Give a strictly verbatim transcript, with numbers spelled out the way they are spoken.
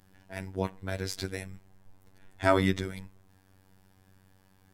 and what matters to them. How are you doing?